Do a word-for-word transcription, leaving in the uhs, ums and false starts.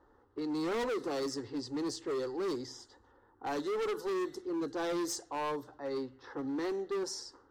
In the early days of his ministry at least, uh, you would have lived in the days of a tremendous